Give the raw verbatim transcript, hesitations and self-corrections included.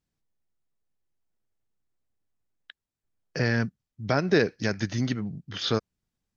Ee, Ben de ya dediğin gibi bu sırada